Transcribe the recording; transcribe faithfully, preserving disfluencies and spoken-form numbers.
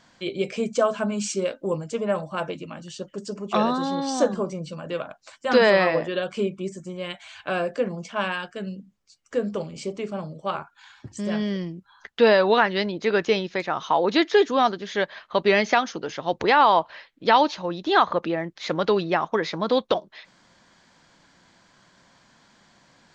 也也可以教他们一些我们这边的文化背景嘛，就是不知不觉的就是渗透哦，进去嘛，对吧？这样子的话，我对，觉得可以彼此之间呃更融洽啊，更更懂一些对方的文化，是这样子。嗯，对，我感觉你这个建议非常好。我觉得最重要的就是和别人相处的时候，不要要求一定要和别人什么都一样，或者什么都懂，